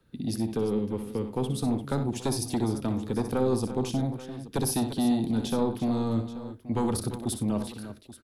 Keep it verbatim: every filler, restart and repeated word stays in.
излита в космоса, но как въобще се стига за там? Откъде трябва да започнем, търсейки началото на българската космонавтика?